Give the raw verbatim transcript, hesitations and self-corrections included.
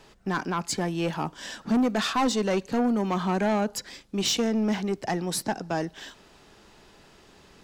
نعطيها إياها، وهن بحاجة ليكونوا مهارات مشان مهنة المستقبل.